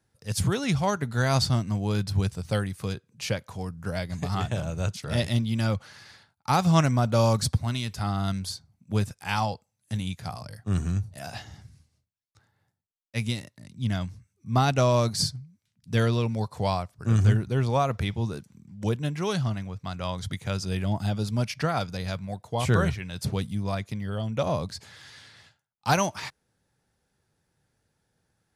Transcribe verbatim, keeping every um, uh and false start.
It's really hard to grouse hunt in the woods with a thirty-foot check cord dragging behind yeah, them. Yeah, that's right. And, and, you know, I've hunted my dogs plenty of times without an e-collar. Mm-hmm. Uh, again, you know, my dogs, they're a little more cooperative. Mm-hmm. There, there's a lot of people that wouldn't enjoy hunting with my dogs because they don't have as much drive. They have more cooperation. Sure. It's what you like in your own dogs. I don't